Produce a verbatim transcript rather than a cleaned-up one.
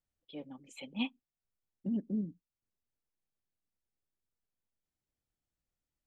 牛のお店ね。うんうん。